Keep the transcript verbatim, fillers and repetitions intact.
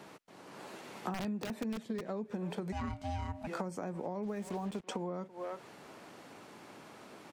I'm definitely open to the because I've always wanted to work